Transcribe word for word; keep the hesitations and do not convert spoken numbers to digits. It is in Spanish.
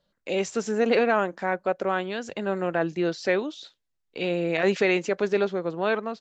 Estos se celebraban cada cuatro años en honor al dios Zeus. Eh, a diferencia pues de los juegos modernos,